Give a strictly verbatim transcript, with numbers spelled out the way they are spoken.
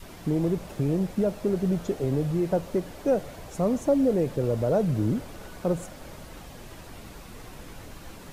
මේ මොකද කේන්තියක් තුළ තිබිච්ච එනර්ජි එකත් එක්ක සංසන්දනය කරලා බලද්දී අර